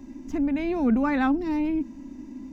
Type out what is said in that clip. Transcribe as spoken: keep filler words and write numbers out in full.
ฉันไม่ได้อยู่ด้วยแล้วไง